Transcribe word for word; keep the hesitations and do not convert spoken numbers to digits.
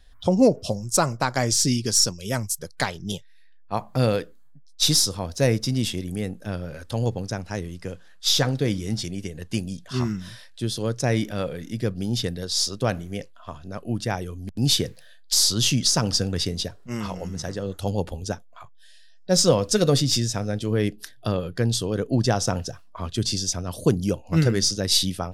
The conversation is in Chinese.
通货膨胀大概是一个什么样子的概念？好，呃，其实哈、哦，在经济学里面，呃，通货膨胀它有一个相对严谨一点的定义哈、嗯，就是说在呃一个明显的时段里面哈，那物价有明显持续上升的现象，嗯，好，我们才叫做通货膨胀。好，但是哦，这个东西其实常常就会呃跟所谓的物价上涨啊，就其实常常混用、嗯、特别是在西方